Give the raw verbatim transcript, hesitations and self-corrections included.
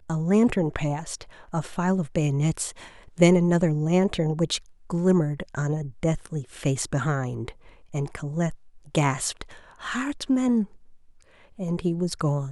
A lantern passed, a file of bayonets, then another lantern which glimmered on a deathly face behind, and Colette gasped, "Hartmann!" and he was gone.